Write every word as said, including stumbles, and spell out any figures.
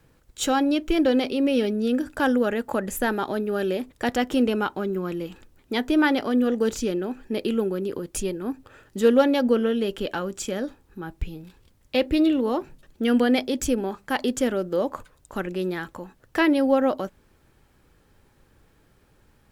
Chon nyithindo ne imiyo nying kaluwore kod sama onyuole kata kinde ma onyuole. Nyathi mane onyuol gotieno ne iluongo ni Otieno. Joluo ne golo leke auchiel mapiny. E piny Luo, nyombo ne itimo ka itero dhok korgi nyako. Kane wuoro